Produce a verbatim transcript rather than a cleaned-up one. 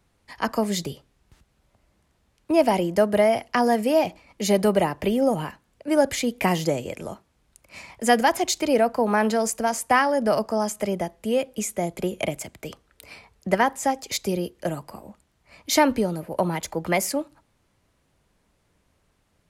Ako vždy. Nevarí dobre, ale vie, že dobrá príloha vylepší každé jedlo. Za dvadsaťštyri rokov manželstva stále dookola strieda tie isté tri recepty. dvadsaťštyri rokov. Šampiónovú omáčku k mäsu,